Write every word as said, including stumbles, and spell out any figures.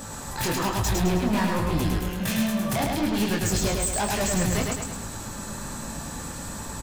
Für Kopftraining Ergonomie. Apple wird sich jetzt auf das mit sechs